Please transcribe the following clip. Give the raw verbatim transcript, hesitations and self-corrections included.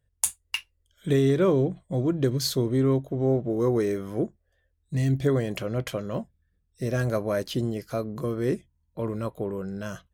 Leero obudde busuubirwa okuba obuweweevu n'empewo entonotono era nga bwa kinnyika Ggobe olunaku lwonna.